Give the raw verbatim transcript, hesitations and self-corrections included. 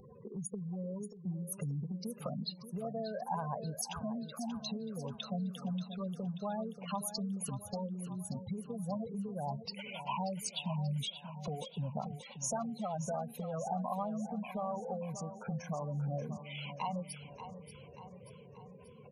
is the world is going to be different. Whether uh, it's twenty twenty-two or twenty twenty-three, the way customers, employees and people want to interact has changed forever. Sometimes I feel, am I in control or is it controlling me? And it's